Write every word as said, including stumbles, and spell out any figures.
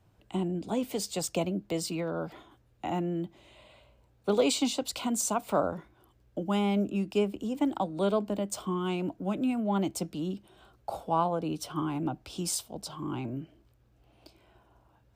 and life is just getting busier, and relationships can suffer when you give even a little bit of time. Wouldn't you want it to be quality time, a peaceful time?